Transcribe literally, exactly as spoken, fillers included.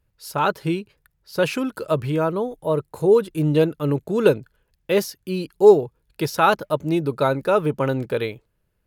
साथ ही सशुल्क अभियानों और खोज इंजन अनुकूलन एसईओ के साथ अपनी दुकान का विपणन करें।